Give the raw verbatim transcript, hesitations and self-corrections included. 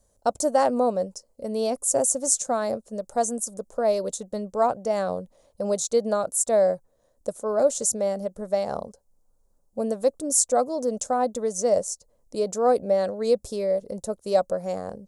Up to that moment, in the excess of his triumph in the presence of the prey which had been brought down and which did not stir, the ferocious man had prevailed. When the victim struggled and tried to resist, the adroit man reappeared and took the upper hand.